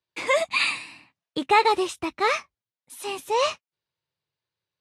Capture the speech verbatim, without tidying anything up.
いかがでしたか、先生？